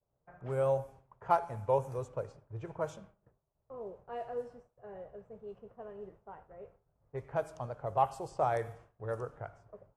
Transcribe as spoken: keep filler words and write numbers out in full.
will cut in both of those places. Did you have a question? Oh, I, I was just, uh, I was thinking it can cut on either side, right? It cuts on the carboxyl side wherever it cuts. Okay.